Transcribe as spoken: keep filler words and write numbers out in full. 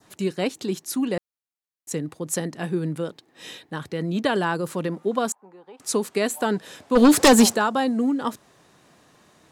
die rechtlich zulässig zehn Prozent erhöhen wird. Nach der Niederlage vor dem obersten Gerichtshof gestern beruft er sich dabei nun auf